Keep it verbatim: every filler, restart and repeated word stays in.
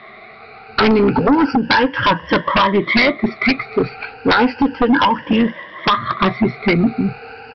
Einen großen Beitrag zur Qualität des Textes leisteten auch die Fachassistenten.